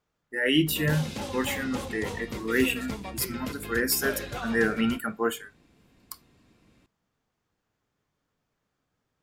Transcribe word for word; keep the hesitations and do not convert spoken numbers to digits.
The Haitian portion of the ecoregion is mostly forested and the Dominican portion.